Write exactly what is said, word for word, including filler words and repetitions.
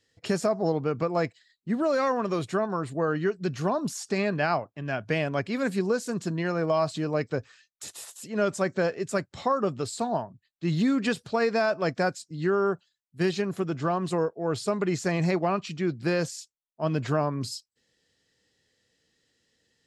kiss up a little bit, but like, you really are one of those drummers where you're the drums stand out in that band. Like, even if you listen to Nearly Lost You, like the, you know, it's like the, it's like part of the song. Do you just play that? Like, that's your vision for the drums, or, or somebody saying, hey, why don't you do this on the drums?